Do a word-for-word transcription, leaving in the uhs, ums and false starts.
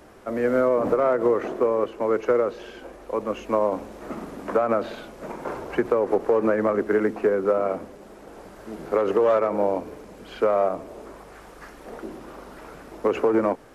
Mi je meo drago što smo večeras, odnosno danas, čitavo popodne imali prilike da razgovaramo sa gospodinom